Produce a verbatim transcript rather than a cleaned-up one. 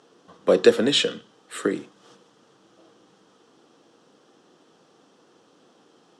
by definition, free.